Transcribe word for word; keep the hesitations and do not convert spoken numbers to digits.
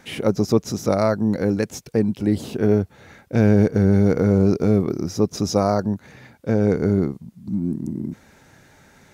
Also sozusagen äh, letztendlich äh, äh, äh, äh, sozusagen äh, äh,